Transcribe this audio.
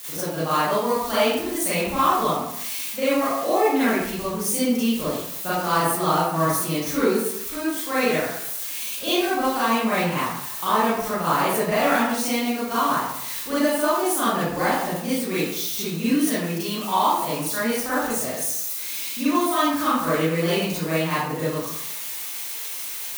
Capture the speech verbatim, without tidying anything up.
Books of the Bible were plagued with the same problem. They were ordinary people who sinned deeply, but God's love, mercy, and truth proved greater. In her book, I Am Rahab, Autumn provides a better understanding of God, with a focus on the breadth of his reach to use and redeem all things for his purposes. You will find comfort in relating to Rahab the biblical.